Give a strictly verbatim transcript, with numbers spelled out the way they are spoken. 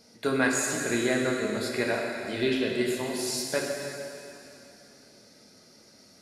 Tomás Cipriano de Mosquera dirige la défense patrie.